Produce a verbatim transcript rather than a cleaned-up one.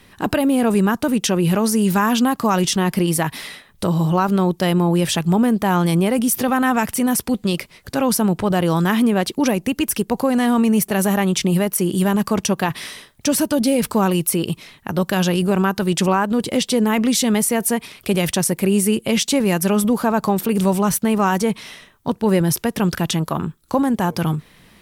A premiérovi Matovičovi hrozí vážna koaličná kríza. Toho hlavnou témou je však momentálne neregistrovaná vakcína Sputnik, ktorou sa mu podarilo nahnevať už aj typicky pokojného ministra zahraničných vecí Ivana Korčoka. Čo sa to deje v koalícii? A dokáže Igor Matovič vládnuť ešte najbližšie mesiace, keď aj v čase krízy ešte viac rozdúchava konflikt vo vlastnej vláde? Odpovieme s Petrom Tkačenkom, komentátorom.